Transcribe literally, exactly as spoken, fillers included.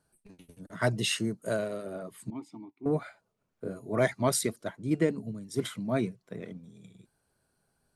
ما حدش يبقى في مرسى مطروح ورايح مصيف تحديدا وما ينزلش الميه يعني.